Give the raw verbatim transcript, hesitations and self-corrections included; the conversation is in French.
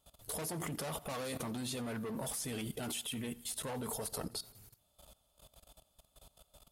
Trois ans plus tard paraît un deuxième album hors-série intitulé Histoire de Crosstown.